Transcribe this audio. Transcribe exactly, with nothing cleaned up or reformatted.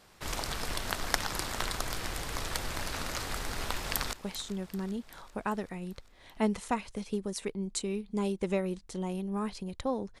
Question of money or other aid, and the fact that he was written to, nay, the very delay in writing at all,